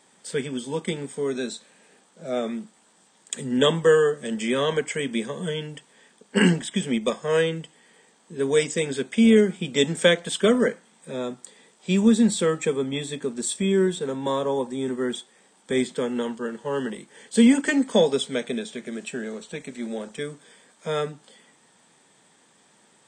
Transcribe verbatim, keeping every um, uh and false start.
So he was looking for this um, number and geometry behind, excuse me, behind the way things appear. He did in fact discover it. Uh, he was in search of a music of the spheres and a model of the universe based on number and harmony. So you can call this mechanistic and materialistic if you want to. Um,